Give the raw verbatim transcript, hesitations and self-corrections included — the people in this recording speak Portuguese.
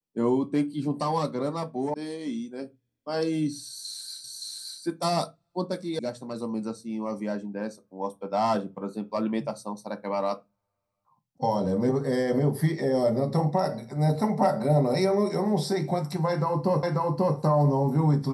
Eu tenho que juntar uma grana boa aí, né? Mas você tá. Quanto é que gasta mais ou menos assim uma viagem dessa, com hospedagem, por exemplo, alimentação, será que é barato? Olha, meu, é, meu filho, é, olha, nós estamos pag... nós estamos pagando aí, eu não, eu não sei quanto que vai dar o, to... vai dar o total, não, viu, Ítalo?